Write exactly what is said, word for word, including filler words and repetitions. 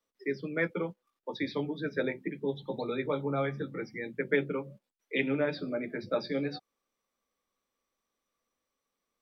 si es un metro o si son buses eléctricos, como lo dijo alguna vez el presidente Petro en una de sus manifestaciones.